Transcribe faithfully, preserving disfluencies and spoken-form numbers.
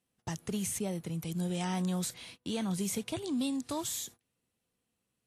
Patricia, de treinta y nueve años. Ella nos dice, ¿qué alimentos